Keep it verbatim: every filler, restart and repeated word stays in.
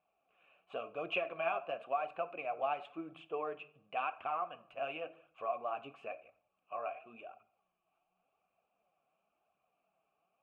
So go check them out. That's Wise Company at wise food storage dot com, and tell you Frog Logic second. All right, hoo-yah.